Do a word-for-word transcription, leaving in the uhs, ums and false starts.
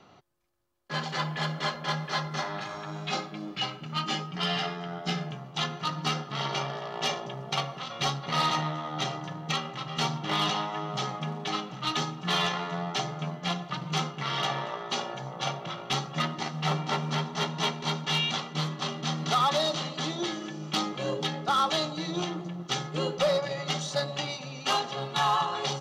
Darling, you, baby, you send me